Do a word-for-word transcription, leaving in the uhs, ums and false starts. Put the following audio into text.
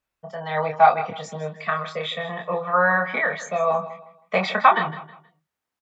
in there, we thought we could just move the conversation over here. So thanks for coming.